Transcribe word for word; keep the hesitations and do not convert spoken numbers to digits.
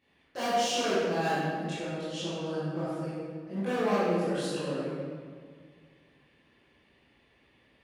"That's short, man," interrupted Chauvelin, gruffly, "and go on with your story."